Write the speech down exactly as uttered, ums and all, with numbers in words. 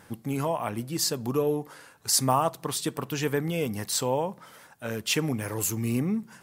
smutného a lidi se budou smát prostě, protože ve mně je něco, čemu nerozumím